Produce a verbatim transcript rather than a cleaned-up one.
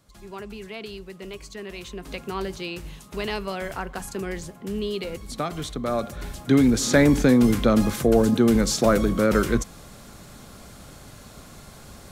We want to be ready with the next generation of technology whenever our customers need it. It's not just about doing the same thing we've done before and doing it slightly better. It's